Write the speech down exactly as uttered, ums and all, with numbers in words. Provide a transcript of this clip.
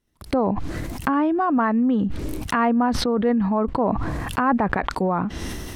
ᱛᱚ ᱟᱭᱢᱟ ᱢᱟᱹᱱᱢᱤ ᱟᱭᱢᱟ ᱥᱩᱨ ᱨᱮᱱ ᱦᱚᱲ ᱠᱚ ᱟᱫ ᱟᱠᱟᱫ ᱠᱚᱣᱟ᱾